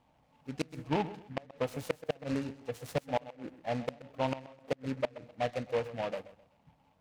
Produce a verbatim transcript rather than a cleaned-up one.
It is grouped by processor family, processor model, and then chronologically by Macintosh model.